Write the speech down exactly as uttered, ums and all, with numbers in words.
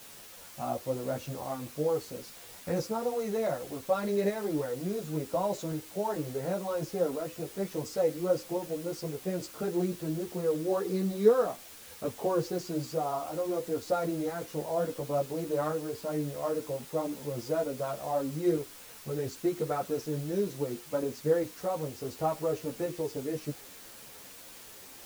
uh, for the Russian armed forces. And it's not only there, we're finding it everywhere. Newsweek also reporting, the headlines here, Russian officials say U S global missile defense could lead to nuclear war in Europe. Of course, this is, uh, I don't know if they're citing the actual article, but I believe they are citing the article from Rosetta dot R U when they speak about this in Newsweek. But it's very troubling. It says top Russian officials have issued